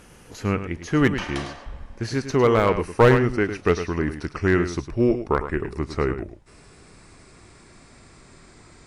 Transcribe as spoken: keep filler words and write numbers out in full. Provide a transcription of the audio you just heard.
approximately two inches. This is to allow the frame of the express relief to clear the support bracket of the table.